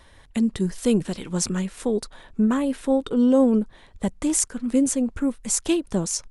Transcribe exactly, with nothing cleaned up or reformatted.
And to think that it was my fault, my fault alone, that this convincing proof escaped us.